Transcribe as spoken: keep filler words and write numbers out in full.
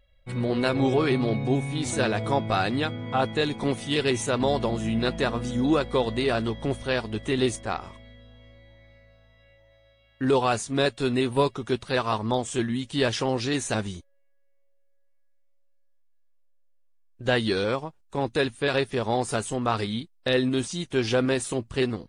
Mon amoureux et mon beau-fils à la campagne, a-t-elle confié récemment dans une interview accordée à nos confrères de Téléstar. Laura Smet n'évoque que très rarement celui qui a changé sa vie. D'ailleurs, quand elle fait référence à son mari, elle ne cite jamais son prénom.